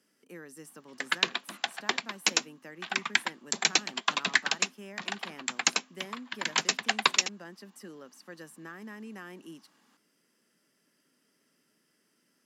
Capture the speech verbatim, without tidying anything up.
Irresistible desserts. Start by saving thirty-three percent with Prime on all body care and candles. Then get a fifteen stem bunch of tulips for just nine ninety-nine each.